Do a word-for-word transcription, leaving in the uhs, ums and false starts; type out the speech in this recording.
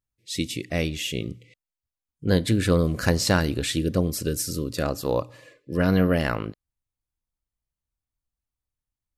situation。 那这个时候呢，我们看下一个是一个动词的词组，叫做 run around。